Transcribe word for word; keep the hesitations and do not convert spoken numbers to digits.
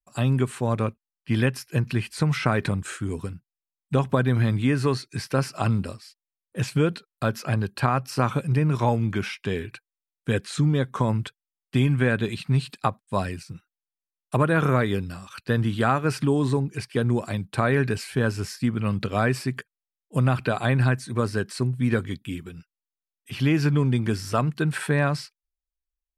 eingefordert, die letztendlich zum Scheitern führen. Doch bei dem Herrn Jesus ist das anders. Es wird als eine Tatsache in den Raum gestellt. Wer zu mir kommt, den werde ich nicht abweisen. Aber der Reihe nach, denn die Jahreslosung ist ja nur ein Teil des Verses siebenunddreißig und nach der Einheitsübersetzung wiedergegeben. Ich lese nun den gesamten Vers